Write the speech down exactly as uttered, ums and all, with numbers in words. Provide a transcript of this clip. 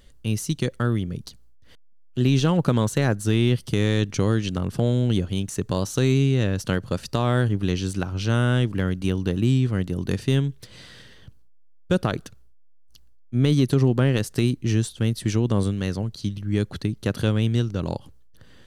ainsi qu'un remake. Les gens ont commencé à dire que George, dans le fond, il n'y a rien qui s'est passé, euh, c'est un profiteur, il voulait juste de l'argent, il voulait un deal de livre, un deal de film. Peut-être. Mais il est toujours bien resté juste vingt-huit jours dans une maison qui lui a coûté quatre-vingt mille dollars.